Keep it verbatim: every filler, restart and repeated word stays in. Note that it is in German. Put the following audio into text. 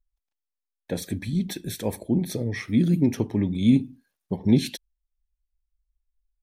Das Gebiet ist aufgrund seiner schwierigen Topologie noch nicht